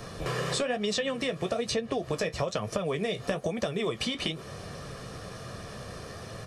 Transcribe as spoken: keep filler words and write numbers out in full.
虽然民生用电不到一千度不在调涨范围内，但国民党立委批评。